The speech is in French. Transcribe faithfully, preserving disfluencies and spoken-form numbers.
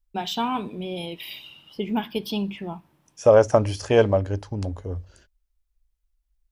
machin, mais pff, c'est du marketing, tu vois. Ça reste industriel malgré tout, donc euh,